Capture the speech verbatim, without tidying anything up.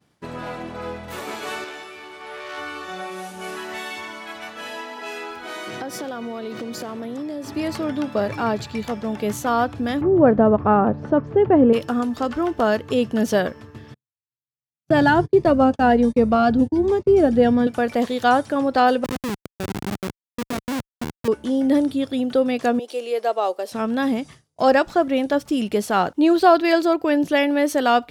अस्सलामुअलैकुम सामीन, S B S Urdu पर आज की खबरों के साथ मैं हूँ वर्दा वक़ार। सबसे पहले अहम खबरों पर एक नज़र। सैलाब की तबाहकारियों के बाद हुकूमती रद्द-ए-अमल पर तहकीकात का मुतालबा। तो ईंधन की कीमतों में कमी के लिए दबाव का सामना है। और अब खबरें तफसील के साथ। न्यू साउथ वेल्स और क्वींसलैंड में सैलाब